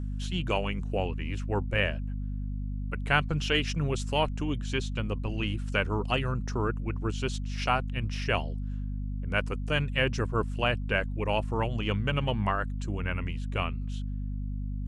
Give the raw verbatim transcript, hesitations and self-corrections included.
seagoing qualities were bad, but compensation was thought to exist in the belief that her iron turret would resist shot and shell, and that the thin edge of her flat deck would offer only a minimum mark to an enemy's guns.